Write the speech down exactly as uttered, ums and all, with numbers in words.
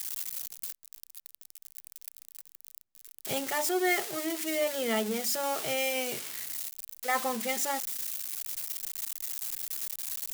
En caso de una infidelidad y eso, eh, la confianza